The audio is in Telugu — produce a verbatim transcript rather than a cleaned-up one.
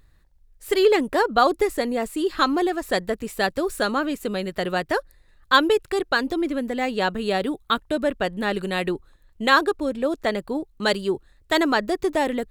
శ్రీలంక బౌద్ధ సన్యాసి హమ్మలవ సద్దతిస్సాతో సమావేశమైన తరువాత, అంబేడ్కర్ పంతొమ్మిది వందల యాభై ఆరు అక్టోబర్ పద్నాలుగు నాడు నాగపూర్లో తనకు మరియు తన మద్దతుదారులకు.